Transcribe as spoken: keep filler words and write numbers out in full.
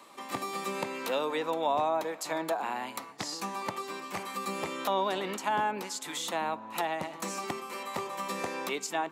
The river water turned to ice. Oh, well, in time this too shall pass. It's not